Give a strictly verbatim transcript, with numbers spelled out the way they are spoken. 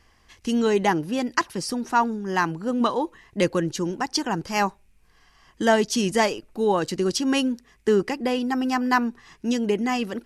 thì người đảng viên ắt phải xung phong làm gương mẫu để quần chúng bắt chước làm theo. Lời chỉ dạy của Chủ tịch Hồ Chí Minh từ cách đây năm mươi lăm năm nhưng đến nay vẫn